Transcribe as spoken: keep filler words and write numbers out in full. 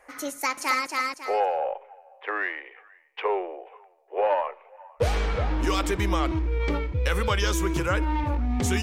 Four, three, two, one. You ought to be mad. Everybody else wicked, right? So